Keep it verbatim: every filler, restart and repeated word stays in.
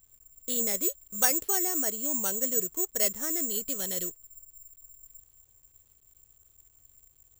ఈ నది బంట్వాళ మరియు మంగళూరుకు ప్రధాన నీటి వనరు.